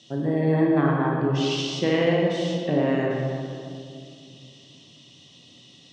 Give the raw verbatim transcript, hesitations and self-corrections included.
سال نود و شش